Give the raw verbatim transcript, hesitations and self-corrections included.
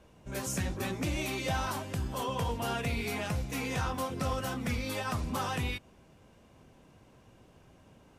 Per sempre mia, oh Maria, ti amo, donna mia, Maria.